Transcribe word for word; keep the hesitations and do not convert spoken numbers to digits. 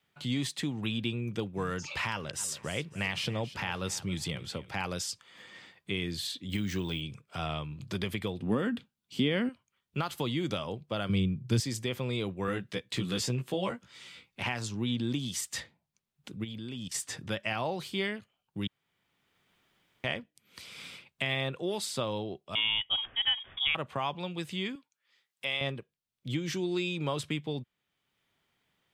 used to reading the word palace, right? National Palace Museum. So palace is usually um, the difficult word here. Not for you, though, but I mean, this is definitely a word that to listen for. It has released, released the L here. Re- okay. And also, uh, not a problem with you. And usually most people